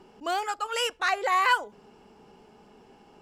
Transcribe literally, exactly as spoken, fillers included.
มึงเราต้องรีบไปแล้ว